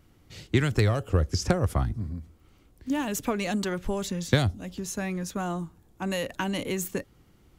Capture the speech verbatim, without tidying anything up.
Even if they are correct, it's terrifying. Mm-hmm. Yeah, it's probably underreported, yeah. like you're saying as well. And it, and it is the